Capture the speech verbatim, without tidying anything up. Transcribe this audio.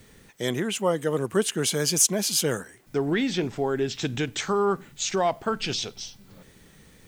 And here's why Governor Pritzker says it's necessary. The reason for it is to deter straw purchases.